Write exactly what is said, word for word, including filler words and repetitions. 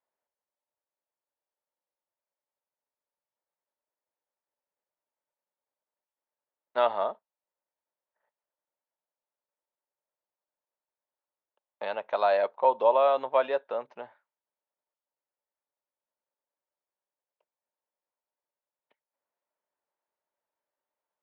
Aham. É, naquela época o dólar não valia tanto, né.